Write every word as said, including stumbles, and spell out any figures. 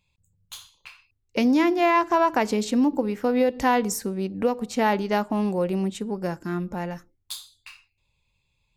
Ennyanja ya Kabaka kye kimu ku bifo by'otalisubiddwa kukyalirako ng'oli mu kibuga Kampala.